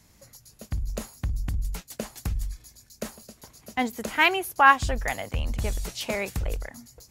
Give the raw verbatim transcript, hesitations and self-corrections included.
And just a tiny splash of grenadine to give it the cherry flavor.